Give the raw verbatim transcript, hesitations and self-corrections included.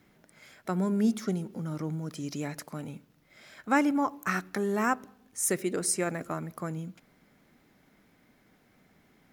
و ما میتونیم اونا رو مدیریت کنیم. ولی ما اغلب سفید و سیاه نگاه میکنیم.